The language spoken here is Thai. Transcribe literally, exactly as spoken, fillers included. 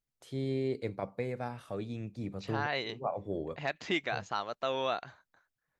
ที่เอ็มบัปเป้ป่ะเขายิงกี่ประตูใช่ว่าโอ้โหแบบแฮตทริกอะสามประตูอะ